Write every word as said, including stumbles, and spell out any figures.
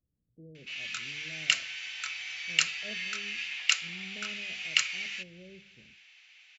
spirit of love in every manner of operation